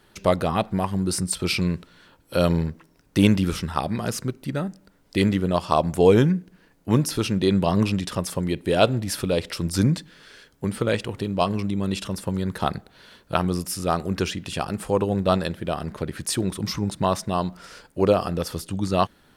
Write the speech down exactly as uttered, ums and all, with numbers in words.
Spagat machen müssen zwischen ähm, denen, die wir schon haben als Mitglieder, denen, die wir noch haben wollen und zwischen den Branchen, die transformiert werden, die es vielleicht schon sind und vielleicht auch den Branchen, die man nicht transformieren kann. Da haben wir sozusagen unterschiedliche Anforderungen dann, entweder an Qualifizierungs-, Umschulungsmaßnahmen oder an das, was du gesagt hast,